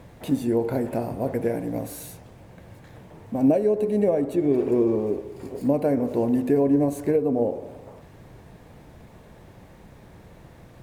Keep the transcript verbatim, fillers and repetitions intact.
記事を書いたわけであります。まあ、内容的には一部マタイのと似ておりますけれども、